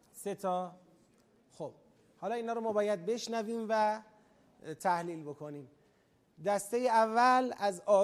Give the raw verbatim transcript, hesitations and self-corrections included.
سه تا. خب حالا اینا رو ما باید بشنویم و تحلیل بکنیم. دسته اول از